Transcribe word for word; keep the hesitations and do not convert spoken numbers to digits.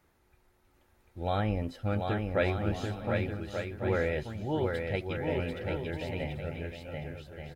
Lions hunt their prey with their prey, whereas wolves take advantage of their stand.